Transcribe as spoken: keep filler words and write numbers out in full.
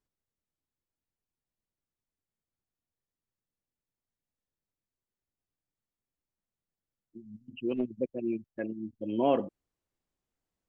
يونس ده كان كان كان نار.